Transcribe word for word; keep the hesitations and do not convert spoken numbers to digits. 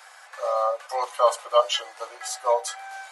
uh, broadcast production that it's got